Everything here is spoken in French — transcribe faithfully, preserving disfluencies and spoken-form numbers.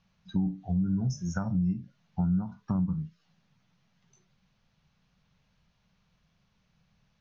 Tôt en menant ses armées en Northumbrie.